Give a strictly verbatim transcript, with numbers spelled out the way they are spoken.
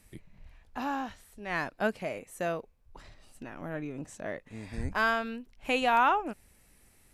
Ah, snap. Okay, so snap. Where do I even start? Mm-hmm. Um, hey y'all.